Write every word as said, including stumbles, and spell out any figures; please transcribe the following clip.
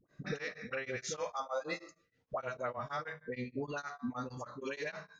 regresó a Madrid para trabajar en una manufacturera